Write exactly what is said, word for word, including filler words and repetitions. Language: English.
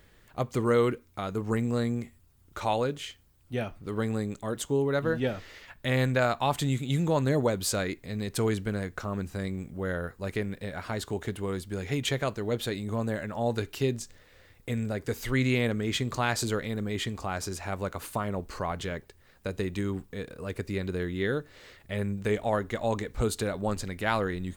up the road, uh, the Ringling College. Yeah. The Ringling Art School or whatever. Yeah. And uh, often you can, you can go on their website, and it's always been a common thing where, like in, in high school, kids would always be like, hey, check out their website. You can go on there, and all the kids in like the three D animation classes or animation classes have like a final project that they do like at the end of their year, and they are all get posted at once in a gallery, and you